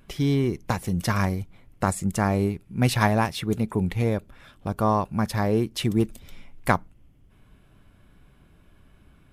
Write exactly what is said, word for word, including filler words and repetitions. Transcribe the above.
ที่ตัดสินใจตัดสินใจไม่ใช้ละชีวิตในกรุงเทพแล้วก็มาใช้ชีวิตกับ